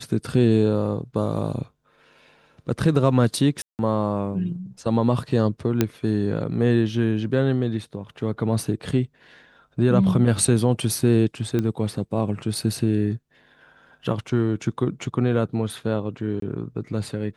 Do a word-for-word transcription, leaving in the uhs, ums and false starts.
C'était très, euh, bah, bah, très dramatique. Ça m'a, Mm. ça m'a marqué un peu l'effet. euh, mais j'ai, j'ai bien aimé l'histoire. Tu vois comment c'est écrit. Dès la Mm. première saison, tu sais, tu sais de quoi ça parle. Tu sais, c'est genre tu, tu, co- tu connais l'atmosphère du- de la série.